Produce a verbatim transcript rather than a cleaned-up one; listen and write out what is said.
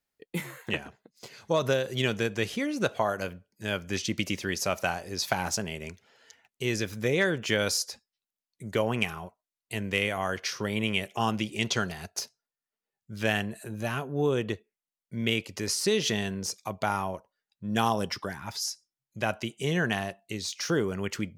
Yeah. Well, the, you know, the, the, here's the part of, of this G P T three stuff that is fascinating is if they are just going out and they are training it on the internet, then that would make decisions about knowledge graphs that the internet is true, and which we